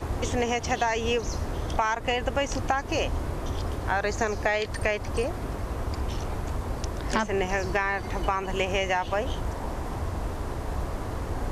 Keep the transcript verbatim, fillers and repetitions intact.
इसने है छदा ये पार कर दे सुता के और ऐसा काट काट के इसने है गांठ बांध ले है जा पाई।